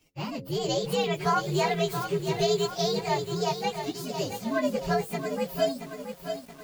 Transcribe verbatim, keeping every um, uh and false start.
And it did. A J recalled the Adoration Scoop debated A, the D F X. You wanted to post someone with faith.